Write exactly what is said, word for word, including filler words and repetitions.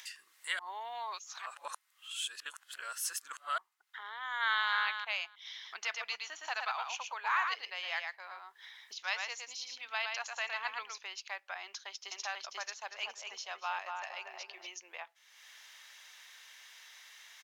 Ja. Oh, ah, okay. Und der Polizist hat aber auch Schokolade in der Jacke. Ich weiß jetzt nicht, inwieweit das seine Handlungsfähigkeit beeinträchtigt hat, ob er deshalb ängstlicher war, als er eigentlich gewesen wäre.